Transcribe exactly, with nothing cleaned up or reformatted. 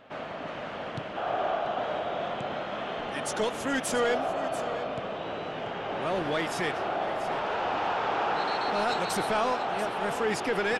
It's got through to him. Well weighted. Well, that looks a foul. Yep, referee's given it.